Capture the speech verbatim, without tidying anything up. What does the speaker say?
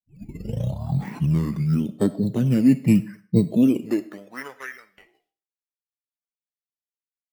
Acompaña de ti un coro de pingüinos bailando.